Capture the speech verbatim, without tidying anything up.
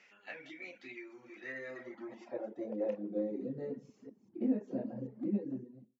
I'm giving it to you. Then you do this kind of thing. Yeah, do that. And that's, it hurts lah. It hurts, doesn't it?